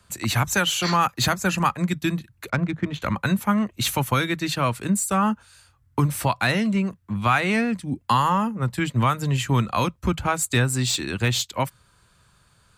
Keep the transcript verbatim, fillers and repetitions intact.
Ich habe es ja schon mal, ich habe es ja schon mal angedünnt, angekündigt am Anfang. Ich verfolge dich ja auf Insta und vor allen Dingen, weil du A, natürlich einen wahnsinnig hohen Output hast, der sich recht oft